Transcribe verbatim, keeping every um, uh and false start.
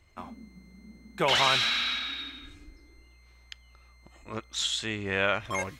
Gohan. Let's see uh, how